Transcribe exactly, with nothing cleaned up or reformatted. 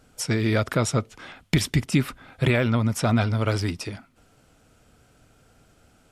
и отказ от перспектив реального национального развития.